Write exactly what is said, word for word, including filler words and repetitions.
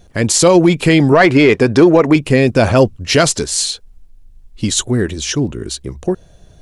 And so we came right here to do what we can to help justice. He squared his shoulders. Important.